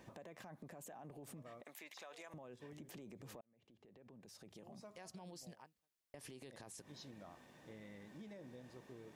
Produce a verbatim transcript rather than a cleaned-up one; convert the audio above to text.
bei der Krankenkasse anrufen, empfiehlt Claudia Moll, die Pflegebevollmächtigte der Bundesregierung. Erstmal muss ein Antrag der Pflegekasse.